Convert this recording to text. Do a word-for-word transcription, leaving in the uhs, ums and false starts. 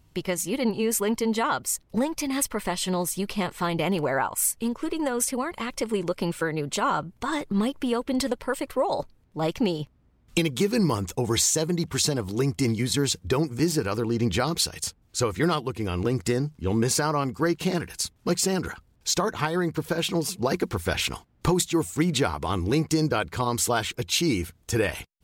Because you didn't use LinkedIn Jobs. LinkedIn has professionals you can't find anywhere else, including those who aren't actively looking for a new job, but might be open to the perfect role, like me. In a given month, over seventy percent of LinkedIn users don't visit other leading job sites. So if you're not looking on LinkedIn, you'll miss out on great candidates, like Sandra. Start hiring professionals like a professional. Post your free job on linkedin dot com slash achieve today.